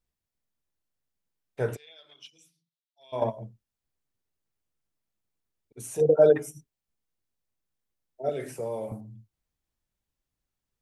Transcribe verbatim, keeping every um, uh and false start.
كانت هي مانشستر. اه، السير اليكس. اليكس اه.